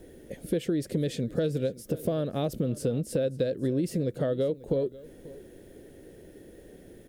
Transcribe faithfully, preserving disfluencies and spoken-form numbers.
Fisheries Commission President Stefan Asmundsson said that releasing the cargo, quote,